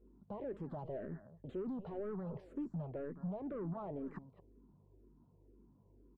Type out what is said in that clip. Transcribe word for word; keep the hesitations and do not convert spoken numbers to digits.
Better together. J D Power ranks Sleep Number number one in